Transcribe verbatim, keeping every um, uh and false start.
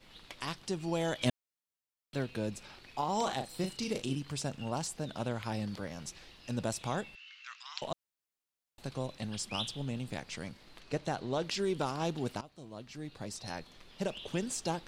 activewear, and other goods, all at fifty to eighty percent less than other high-end brands. And the best part? They're all ethical and responsible manufacturing. Get that luxury vibe without the luxury price tag. Hit up quince dot